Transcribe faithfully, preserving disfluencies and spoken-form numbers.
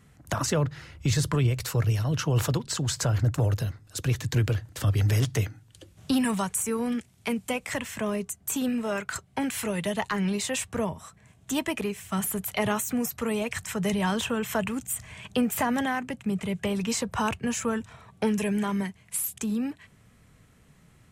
Dieses Jahr ist ein Projekt von Realschule Vaduz ausgezeichnet worden. Es berichtet darüber Fabienne Welte. Innovation, Entdeckerfreude, Teamwork und Freude an der englischen Sprache. Diese Begriffe fassen das Erasmus-Projekt von der Realschule Vaduz in Zusammenarbeit mit einer belgischen Partnerschule unter dem Namen STEAM